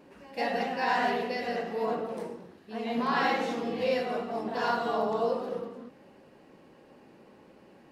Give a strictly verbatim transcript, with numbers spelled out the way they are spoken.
Cada cara e cada corpo, em mais um dedo apontava ao outro,